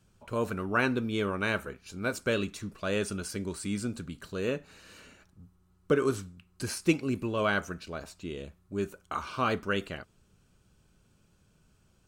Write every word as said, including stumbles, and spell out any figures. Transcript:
twelve in a random year on average. And that's barely two players in a single season, to be clear. But it was distinctly below average last year with a high breakout.